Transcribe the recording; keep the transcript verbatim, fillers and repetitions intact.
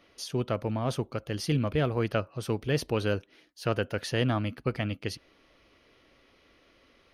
suudab oma asukatel silma peal hoida, asub Lesbosel, saadetakse enamik põgenikke